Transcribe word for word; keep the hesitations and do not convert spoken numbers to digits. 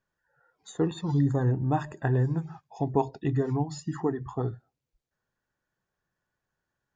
Seul son rival Mark Allen remporte également six fois l'épreuve.